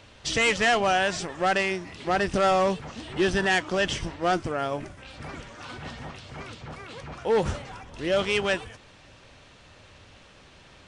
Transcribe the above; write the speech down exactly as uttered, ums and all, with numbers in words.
Exchange there was running, running throw, using that glitch run throw. Ooh, Ryogi with